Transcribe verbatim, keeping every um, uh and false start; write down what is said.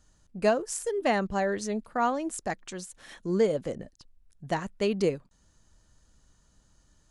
Ghosts and vampires and crawling spectres live in it. That they do.